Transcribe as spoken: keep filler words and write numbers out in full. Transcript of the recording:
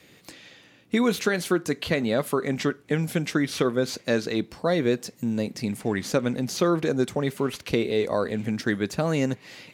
He was transferred to Kenya for infantry service as a private in nineteen forty-seven and served in the twenty-first K A R Infantry Battalion